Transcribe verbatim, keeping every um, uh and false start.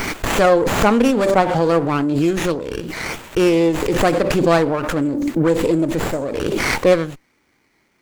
So somebody with bipolar one usually is, it's like the people I worked with in the facility. They have